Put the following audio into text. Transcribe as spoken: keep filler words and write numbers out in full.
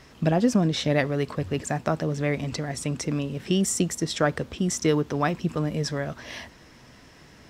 But I just want to share that really quickly because I thought that was very interesting to me. If he seeks to strike a peace deal with the white people in Israel,